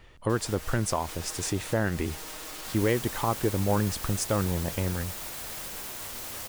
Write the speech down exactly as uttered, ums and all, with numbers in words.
over to the Prince office to see Ferrenby. He waved a copy of the morning's Princetonian at Amory.